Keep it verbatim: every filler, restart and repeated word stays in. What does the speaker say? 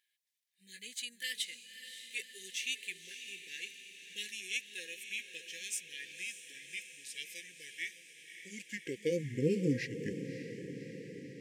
મને ચિંતા છે કે ઓછી કિંમતની બાઇક મારી એક તરફની પચાસ માઇલની દૈનિક મુસાફરી માટે પૂરતી ટકાઉ ન હોઈ શકે.